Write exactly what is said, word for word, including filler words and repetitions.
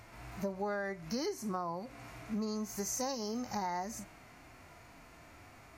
The word gizmo means the same as